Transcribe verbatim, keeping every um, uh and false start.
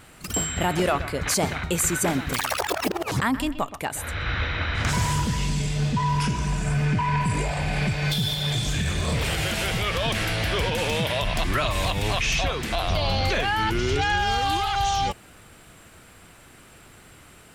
Radio Rock c'è e si sente anche in podcast. Rock Show.